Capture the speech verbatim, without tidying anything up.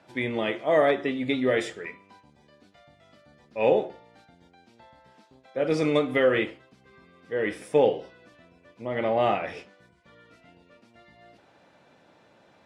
being like, all right, then you get your ice cream. Oh, that doesn't look very, very full. I'm not gonna lie.